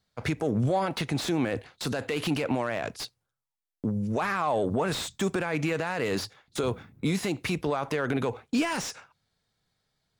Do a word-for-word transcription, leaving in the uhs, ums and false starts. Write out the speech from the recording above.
People want to consume it so that they can get more ads. Wow, what a stupid idea that is. So you think people out there are going to go, yes,